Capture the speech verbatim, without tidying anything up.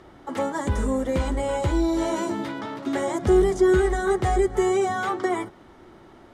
अब अधूरे ने मैं तुर जाना दर ते आ बैठ